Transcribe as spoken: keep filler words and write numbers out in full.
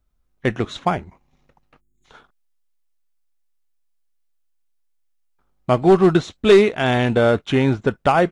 It looks fine. Now go to display and uh, change the type